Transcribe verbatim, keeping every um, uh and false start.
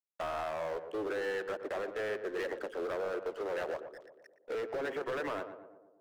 A octubre prácticamente tendríamos que asegurarnos el consumo de agua. Eh, ¿Cuál es el problema?